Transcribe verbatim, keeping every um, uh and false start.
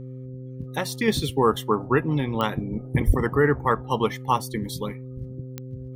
Astius's works were written in Latin and for the greater part published posthumously.